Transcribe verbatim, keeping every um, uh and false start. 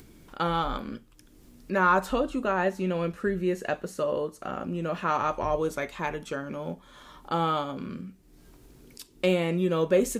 Um, now I told you guys, you know, in previous episodes, um, you know, how I've always like had a journal. Um, and, you know, basically